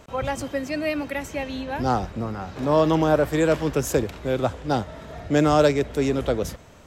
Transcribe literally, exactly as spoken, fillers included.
¿Por la suspensión de Democracia Viva? Nada, no, nada. No, no me voy a referir al punto en serio, de verdad, nada. Menos ahora que estoy en otra cosa.